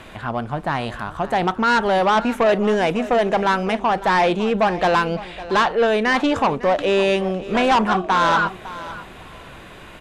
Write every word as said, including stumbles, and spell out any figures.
ค่ะบอลเข้าใจค่ะเข้าใจมากๆเลยว่าพี่เฟิร์นเหนื่อยพี่เฟิร์นกำลังไม่พอใจที่บอลกำลังละเลยหน้าที่ของตัวเองไม่ยอมทำตาม